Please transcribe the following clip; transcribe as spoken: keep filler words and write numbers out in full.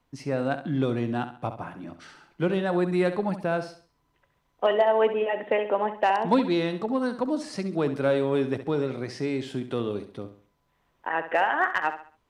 licenciada Lorena Papaño. Lorena, buen día, ¿cómo estás? Hola, buen día, Axel, ¿cómo estás? Muy bien, ¿cómo, cómo se encuentra hoy después del receso y todo esto? Acá, a